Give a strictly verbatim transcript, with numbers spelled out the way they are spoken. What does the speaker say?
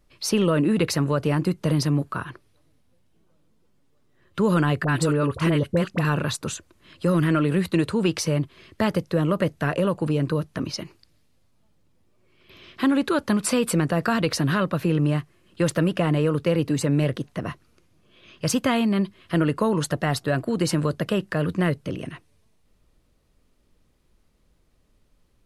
silloin yhdeksänvuotiaan tyttärensä mukaan. Tuohon aikaan se oli ollut hänelle pelkkä harrastus, johon hän oli ryhtynyt huvikseen päätettyään lopettaa elokuvien tuottamisen. Hän oli tuottanut seitsemän tai kahdeksan halpafilmiä, joista mikään ei ollut erityisen merkittävä. Ja sitä ennen hän oli koulusta päästyään kuutisen vuotta keikkailut näyttelijänä.